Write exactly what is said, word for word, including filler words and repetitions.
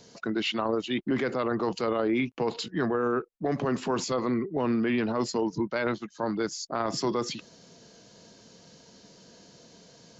conditionality. You'll get that on gov dot I E. But you know, where one point four seven one million households will benefit from this, uh, so that's